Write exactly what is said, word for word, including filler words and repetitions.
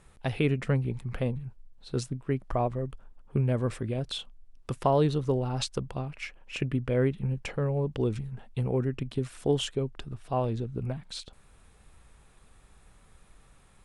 I hate a drinking companion, says the Greek proverb, who never forgets. The follies of the last debauch should be buried in eternal oblivion in order to give full scope to the follies of the next.